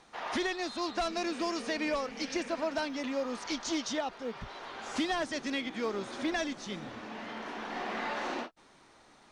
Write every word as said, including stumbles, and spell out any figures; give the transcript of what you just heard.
Filenin sultanları zoru seviyor. iki sıfırdan geliyoruz. iki iki yaptık. Final setine gidiyoruz. Final için.